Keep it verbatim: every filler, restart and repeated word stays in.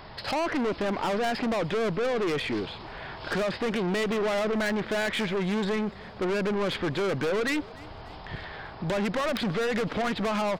Talking with them, I was asking about durability issues, because I was thinking maybe why other manufacturers were using the ribbon was for durability. But he brought up some very good points about how